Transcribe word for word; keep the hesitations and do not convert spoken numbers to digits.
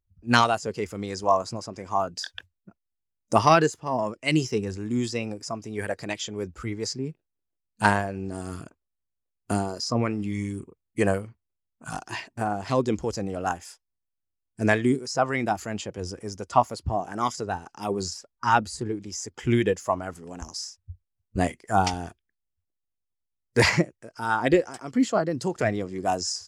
now that's okay for me as well. It's not something hard. The hardest part of anything is losing something you had a connection with previously, and uh, uh, someone you, you know, uh, uh, held important in your life. And then lo- severing that friendship is is the toughest part. And after that, I was absolutely secluded from everyone else. Like, uh, I did. I'm pretty sure I didn't talk to any of you guys